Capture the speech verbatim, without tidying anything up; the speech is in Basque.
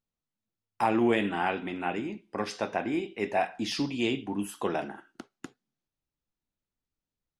Aluen ahalmenari, prostatari eta isuriei buruzko lana.